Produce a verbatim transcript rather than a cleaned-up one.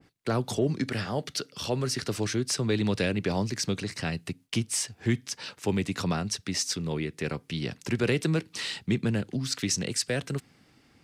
Glaukom überhaupt, kann man sich davor schützen und welche moderne Behandlungsmöglichkeiten gibt es heute von Medikamenten bis zu neuen Therapien? Darüber reden wir mit einem ausgewiesenen Experten.